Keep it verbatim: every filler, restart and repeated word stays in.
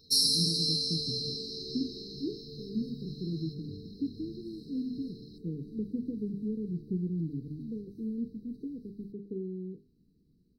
Perché sei avventura di scrivere un libro? Beh, innanzitutto ho capito che